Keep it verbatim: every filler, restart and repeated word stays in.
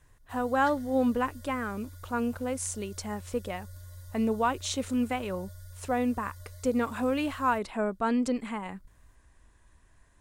Her well-worn black gown clung closely to her figure, and the white chiffon veil, thrown back, did not wholly hide her abundant hair.